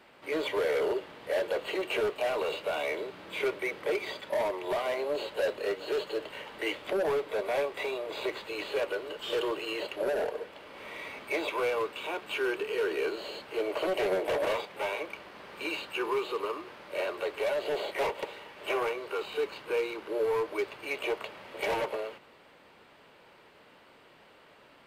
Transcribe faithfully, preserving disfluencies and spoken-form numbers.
Israel and a future Palestine should be based on lines that existed before the nineteen sixty-seven Middle East War. Israel captured areas including the West Bank, East Jerusalem, and the Gaza Strip during the Six-Day War with Egypt, Jordan,